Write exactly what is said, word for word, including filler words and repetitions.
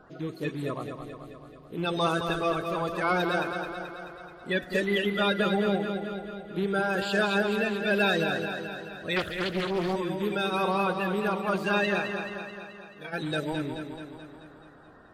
كبيرا. إن الله تبارك وتعالى يبتلي عباده بما شاء من البلايا ويختبرهم بما أراد من الرزايا لعلهم